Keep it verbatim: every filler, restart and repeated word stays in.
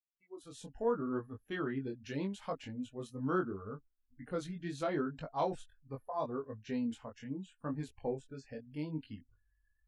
He was a supporter of the theory that James Hutchings was the murderer because he desired to oust the father of James Hutchings from his post as head gamekeeper.